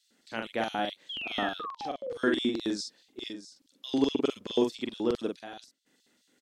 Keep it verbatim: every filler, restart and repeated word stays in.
kind of guy. Uh, Chuck Purdy is is a little bit of both. He can deliver the pass